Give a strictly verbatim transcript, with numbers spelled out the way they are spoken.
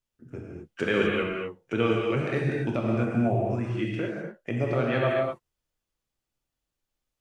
creo yo. Pero después es justamente como vos dijiste, esto traería la